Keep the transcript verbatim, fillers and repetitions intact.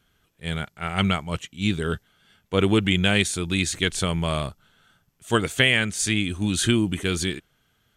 and I, I'm not much either. But it would be nice to at least get some, uh, for the fans, see who's who, because it,